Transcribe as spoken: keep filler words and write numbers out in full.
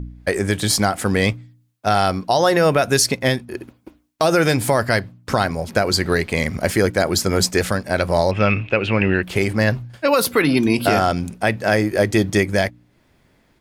I, they're just not for me. Um, all I know about this game, and other than Far Cry Primal, that was a great game. I feel like that was the most different out of all of them. That was when we were caveman. It was pretty unique. Yeah. Um, I, I I did dig that.